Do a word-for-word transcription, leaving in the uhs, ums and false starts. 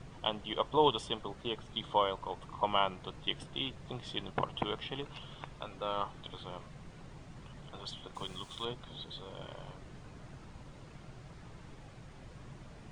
and you upload a simple txt file called command.txt. I think it's in part two actually, and uh, there's a that's what the coin looks like. There's a